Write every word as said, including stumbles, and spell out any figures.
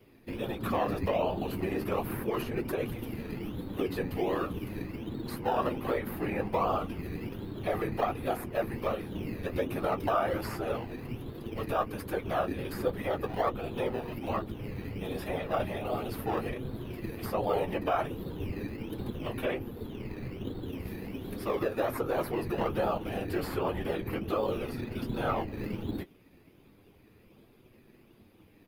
And it causes the almost means it's going to force you to take it. Rich and poor, small and great, free and bond. Everybody, that's everybody, that they cannot buy or sell without this technology, except he had the mark of the name of his mark in his hand, right hand on his forehead. It's somewhere in your body. Okay? So that, that's that's what's going down, man. Just showing you that crypto is, is now